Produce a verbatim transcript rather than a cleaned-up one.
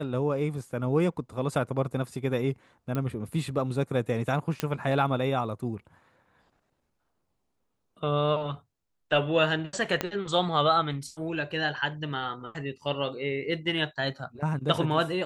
اللي هو ايه في الثانويه كنت خلاص اعتبرت نفسي كده ايه، ان انا مش مفيش بقى مذاكره تاني، تعال نخش في الحياه العمليه على طول. اه. طب وهندسة كانت ايه نظامها بقى من سهولة كده لحد ما ما حد يتخرج؟ ايه ايه الدنيا بتاعتها؟ لا، هندسه بتاخد دي مواد ايه